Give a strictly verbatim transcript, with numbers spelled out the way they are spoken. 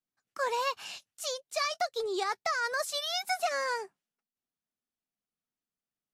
これ、ちっちゃい時にやったあのシリーズじゃん。